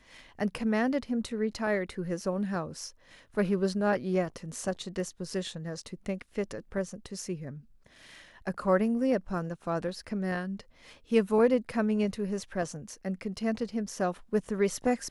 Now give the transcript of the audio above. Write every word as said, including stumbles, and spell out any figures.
and commanded him to retire to his own house, for he was not yet in such a disposition as to think fit at present to see him. Accordingly, upon the father's command, he avoided coming into his presence, and contented himself with the respects